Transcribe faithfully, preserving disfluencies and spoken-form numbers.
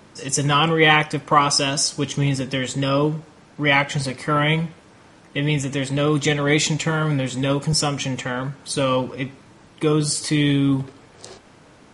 It's a non-reactive process, which means that there's no reactions occurring. It means that there's no generation term and there's no consumption term. So it goes to